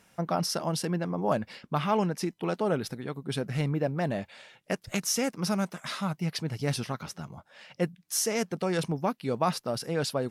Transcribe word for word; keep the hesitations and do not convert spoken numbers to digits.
kanssa on se, miten mä voin. Mä haluan, että siitä tulee todellista, kun joku kysyy, että hei, miten menee. Että et se, että mä sanon, että haa, tiedätkö mitä, Jeesus rakastaa mua. Että se, että toi olisi mun vakio vastaus, ei olisi vain